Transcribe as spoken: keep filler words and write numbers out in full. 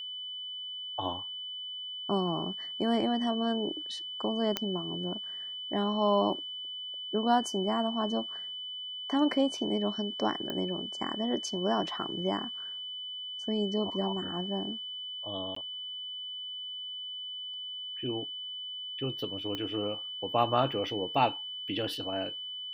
啊，嗯，因为因为他们是工作也挺忙的，然后如果要请假的话就，他们可以请那种很短的那种假，但是请不了长假，所以就比较麻烦。呃，就就怎么说，就是我爸妈主要是我爸比较喜欢